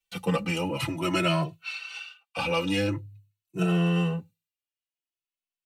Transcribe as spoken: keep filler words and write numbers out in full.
jako nabijou a fungujeme dál. A hlavně uh,